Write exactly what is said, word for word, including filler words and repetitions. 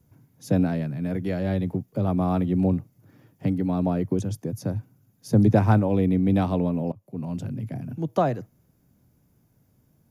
sen äijän energia jäi niin kuin elämään ainakin mun henkimaailmaa ikuisesti, että se, se mitä hän oli, niin minä haluan olla, kun on sen ikäinen. Mut taidot.